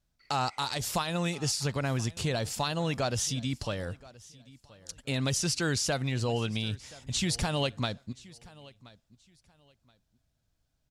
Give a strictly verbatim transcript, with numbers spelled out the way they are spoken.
Uh, I finally, this is like when I was a kid, I finally got a C D player, and my sister is seven years older than me, and she was kind of like my,